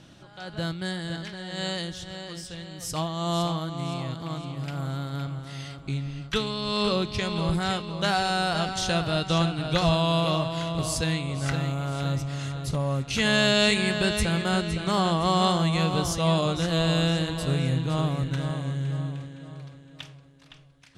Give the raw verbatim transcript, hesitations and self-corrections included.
قدمش حسین ثانی آن هم این دو که محقق شود آنگاه حسین است تا کی به تمنای وصال تو یگانه